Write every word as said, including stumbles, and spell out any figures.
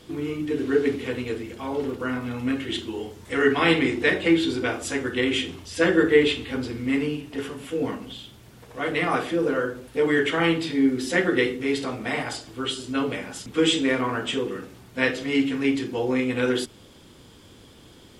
We did the ribbon cutting at the Oliver Brown Elementary School. It reminded me that case was about segregation. Segregation comes in many different forms. Right now, I feel that, our, that we are trying to segregate based on mask versus no mask, pushing that on our children. That, to me, can lead to bullying and others.